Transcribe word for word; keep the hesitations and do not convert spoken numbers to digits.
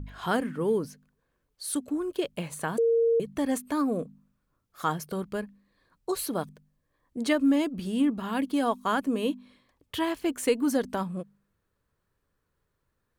हर रोज़ सुकून के एहसास से तरसता हूँ, खास तौर पर उस वक्त जब मैं भीड़ भाड़ के औक़ात में ट्रैफ़िक से गुज़रता हूँ।